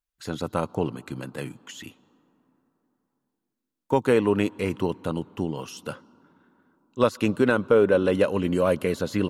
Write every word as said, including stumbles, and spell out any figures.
tuhatyhdeksänsataakolmekymmentäyksi. Kokeiluni ei tuottanut tulosta. Laskin kynän pöydälle ja olin jo aikeissa silpoa